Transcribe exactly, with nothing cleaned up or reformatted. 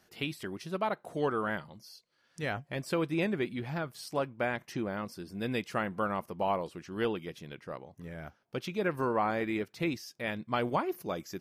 taster, which is about a quarter ounce. Yeah. And so at the end of it, you have slugged back two ounces, and then they try and burn off the bottles, which really gets you into trouble. Yeah. But you get a variety of tastes, and my wife likes it